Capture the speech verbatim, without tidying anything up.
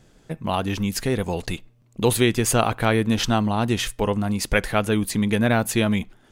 mládežníckej revolty. Dozviete sa, aká je dnešná mládež v porovnaní s predchádzajúcimi generáciami.